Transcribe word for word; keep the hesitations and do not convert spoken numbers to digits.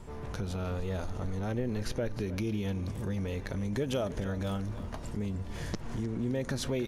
Cause uh, yeah, I mean, I didn't expect a Gideon remake. I mean, good job, Paragon. I mean, you you make us wait